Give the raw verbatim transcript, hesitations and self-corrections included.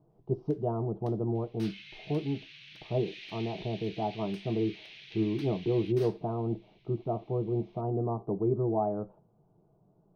to sit down with one of the more important players on that Panthers back line, somebody who, you know, Bill Zito found Gustav Forsling, signed him off the waiver wire.